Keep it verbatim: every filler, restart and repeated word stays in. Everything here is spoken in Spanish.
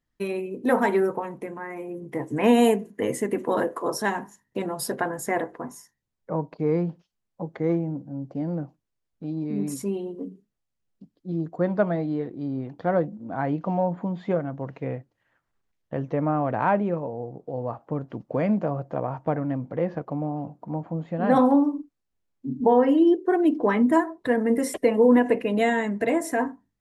Eh, los ayudo con el tema de internet, de ese tipo de cosas que no sepan hacer, pues. Ok, ok, en- entiendo. Y, Sí. y cuéntame, y, y claro, ahí cómo funciona, porque el tema horario, o, o vas por tu cuenta, o trabajas para una empresa, ¿cómo, cómo funciona eso? No, voy por mi cuenta. Realmente sí tengo una pequeña empresa.